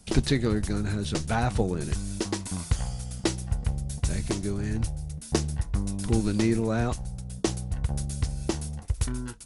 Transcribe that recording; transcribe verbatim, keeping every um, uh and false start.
particular gun has a baffle in it. I can go in, pull the needle out,